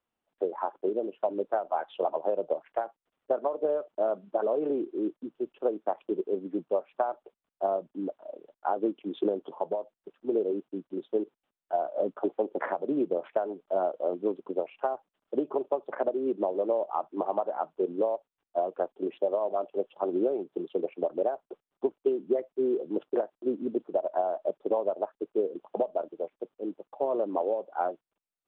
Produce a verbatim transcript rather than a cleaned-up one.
في هفته نشان میده و شلبل های را داشته. در مورد دلایل اینکه چرا این تشکیل وجود داشته از این کمیسیون انتخابات شمول رئیس کمیسیون کنفرانس خبری داشتن روز گذشته. این کنفرانس خبری مولانا محمد عبدالله که از کمیشنرها و همچنین سخنگوی این کمیسیون به شمار میره گفت که یکی مشکل اصلی این بود که در ابتدا در وقتی که انتخابات برگزار شد انتقال مواد از